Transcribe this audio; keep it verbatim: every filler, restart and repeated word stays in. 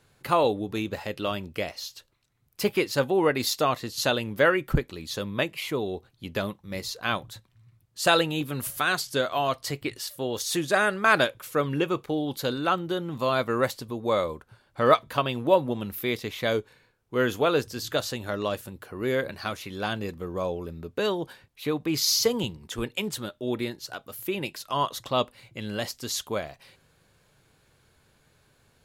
Cole will be the headline guest. Tickets have already started selling very quickly, so make sure you don't miss out. Selling even faster are tickets for Suzanne Maddock from Liverpool to London via the rest of the world. Her upcoming one-woman theatre show, where as well as discussing her life and career and how she landed the role in The Bill, she'll be singing to an intimate audience at the Phoenix Arts Club in Leicester Square.